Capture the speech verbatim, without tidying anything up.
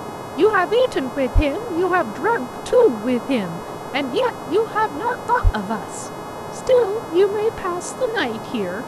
You have eaten with him, you have drunk too with him, and yet you have not thought of us. Still, you may pass the night here.